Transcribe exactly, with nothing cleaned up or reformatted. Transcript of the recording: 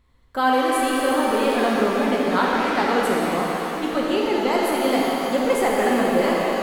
காலையில் சீக்கிரமா வெளியே கிளம்புறோம்னு எனக்கு நாட்டுக்கு தகவல் சொல்லுவோம். இப்போ ஹீட்டர் வேலை செய்யல, எப்படி சார் கிளம்புறது?